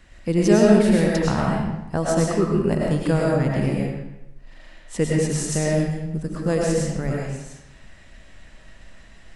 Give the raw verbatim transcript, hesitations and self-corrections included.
"It is only for a time, else I couldn't let thee go, my dear," said Missus Stone with a close embrace.